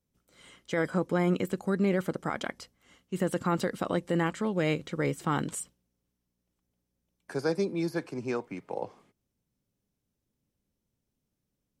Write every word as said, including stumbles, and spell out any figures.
Jarek Hopelang is the coordinator for the project. He says the concert felt like the natural way to raise funds. Because I think music can heal people.